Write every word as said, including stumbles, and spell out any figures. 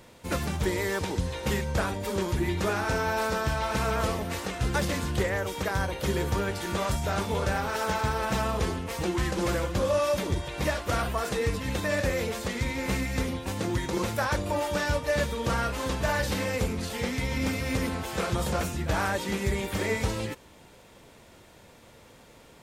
Tanto tempo que tá tudo igual. A gente quer um cara que levante nossa moral. O Igor é o novo e é pra fazer diferente. O Igor tá com o Helder do lado da gente, pra nossa cidade ir em frente.